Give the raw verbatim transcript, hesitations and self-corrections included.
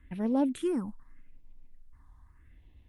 never loved you.